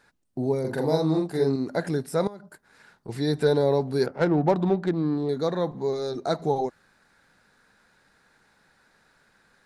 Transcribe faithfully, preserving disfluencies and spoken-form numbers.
وكمان ممكن أكلة سمك. وفي ايه تاني يا ربي حلو برضو، ممكن يجرب آه، الأكوا.